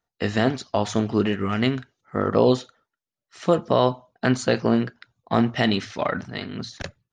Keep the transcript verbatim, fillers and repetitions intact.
Events also included running, hurdles, football and cycling on penny farthings.